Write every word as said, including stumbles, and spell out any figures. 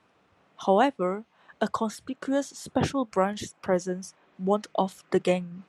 However, a conspicuous Special Branch presence warned off the gang.